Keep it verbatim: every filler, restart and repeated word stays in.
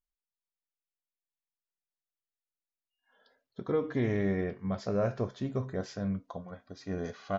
Yo creo que más allá de estos chicos que hacen como una especie de fan